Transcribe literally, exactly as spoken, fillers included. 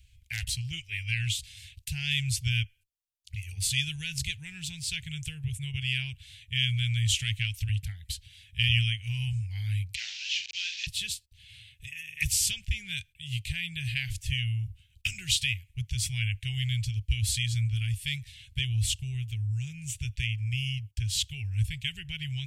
Absolutely. There's times that you'll see the Reds get runners on second and third with nobody out, and then they strike out three times. And you're like, oh my gosh. But it's just, it's something that you kind of have to understand with this lineup going into the postseason, that I think they will score the runs that they need to score. I think everybody wants